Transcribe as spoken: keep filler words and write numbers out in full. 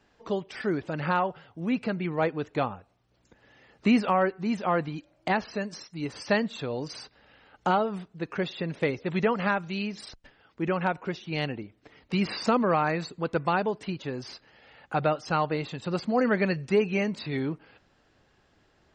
truth on how we can be right with God. These are, these are the essence, the essentials of the Christian faith. If we don't have these, we don't have Christianity. These summarize what the Bible teaches about salvation. So this morning we're going to dig into